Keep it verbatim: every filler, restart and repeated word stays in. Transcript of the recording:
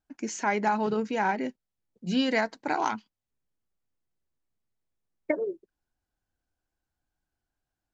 que sai da rodoviária direto para lá.